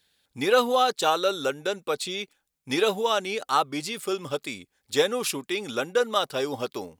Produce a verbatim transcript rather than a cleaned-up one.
Nirahua Chalal London પછી નિરહુઆની આ બીજી ફિલ્મ હતી જેનું શૂટિંગ લંડનમાં થયું હતું.